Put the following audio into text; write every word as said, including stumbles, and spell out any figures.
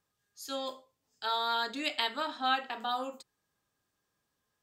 So, uh, do you ever heard about